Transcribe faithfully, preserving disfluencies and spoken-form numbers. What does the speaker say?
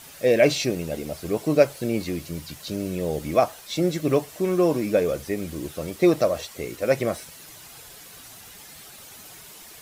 えー、来週になります。ろくがつにじゅういちにち金曜日は、新宿ロックンロール以外は全部嘘に手歌わせていただきます。